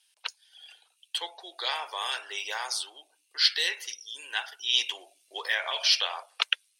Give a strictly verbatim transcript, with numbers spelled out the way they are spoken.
Tokugawa Ieyasu bestellte ihn nach Edo, wo er auch starb.